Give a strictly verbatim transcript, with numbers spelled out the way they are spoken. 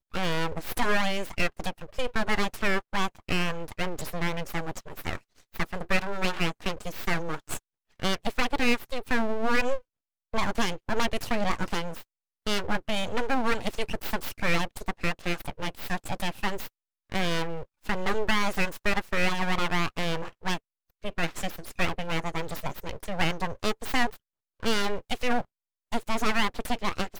um, stories of the different people that I talk with, and I'm just learning so much myself. So from the bottom of my heart, thank you so much. Uh, if I could ask you for one little thing, or maybe three little things, it would be, number one, if you could subscribe to the podcast, it makes such a difference. Um, for numbers on Spotify or whatever, um, with people actually subscribing rather than just listening to random episodes. Um, if you, if there's ever a particular episode